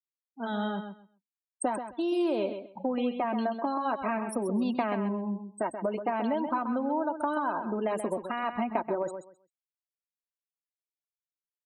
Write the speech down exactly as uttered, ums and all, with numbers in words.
เอ่อจากที่คุยกันแล้วก็ทางศูนย์มีการจัดบริการเรื่องความรู้แล้วก็ดูแลสุขภาพให้กับเยาวชน